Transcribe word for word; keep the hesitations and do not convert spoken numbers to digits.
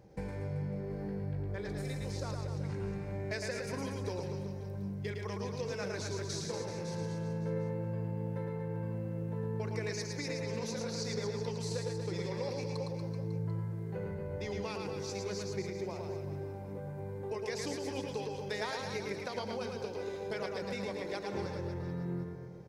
El Espíritu Santo es el fruto y el producto de la resurrección de Jesús. Porque el Espíritu no se recibe un concepto ideológico ni humano, sino espiritual. Porque es un fruto de alguien que estaba muerto, pero atestigo a que ya no muere.